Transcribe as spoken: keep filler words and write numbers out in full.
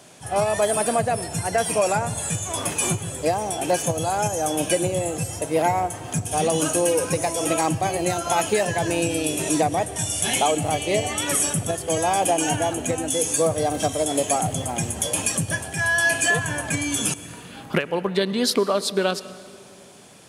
Uh, banyak macam-macam. Ada sekolah, ya, ada sekolah yang mungkin ini saya kira kalau untuk tingkat Kabupaten Kampar ini yang terakhir kami menjabat tahun terakhir. Ada sekolah dan ada mungkin nanti gor yang disampaikan oleh Pak Lurah. Repol berjanji seluruh aspirasi